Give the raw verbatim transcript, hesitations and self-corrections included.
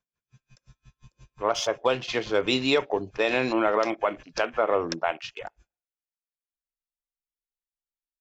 Les seqüències de vídeo contenen una gran quantitat de redundància.